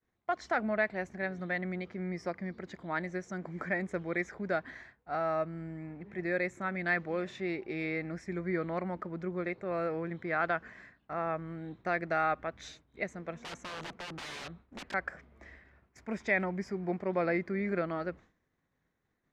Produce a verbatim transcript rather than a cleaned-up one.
Pač tako bom rekla, jaz ne grem z nobenimi nekimi visokimi pričakovanji, zdaj sem konkurenca, bo res huda. Um, pridejo res sami najboljši in vsi lovijo normo, ko bo drugo leto olimpijada. Um, tako da pač jaz sem prišla samo za to, da nekako sproščeno v bistvu bom probala iti v igro. No, da